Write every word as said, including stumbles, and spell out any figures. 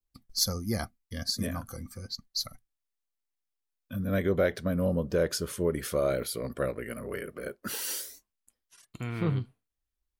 So yeah, yeah. So you're yeah. not going first. Sorry. And then I go back to my normal dex of forty-five, so I'm probably going to wait a bit. Mm.